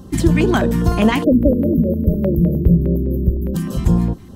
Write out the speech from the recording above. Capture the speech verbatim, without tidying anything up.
to reload. And I can